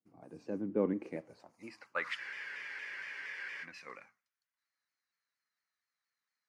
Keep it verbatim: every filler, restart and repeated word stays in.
by the Seven Building campus on East Lake Street, Minnesota.